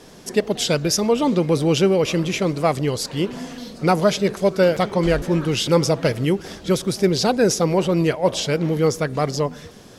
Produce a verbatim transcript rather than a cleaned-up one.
Wszystkie potrzeby samorządu, bo złożyły osiemdziesiąt dwa wnioski na właśnie kwotę taką, jak fundusz nam zapewnił. W związku z tym żaden samorząd nie odszedł, mówiąc tak bardzo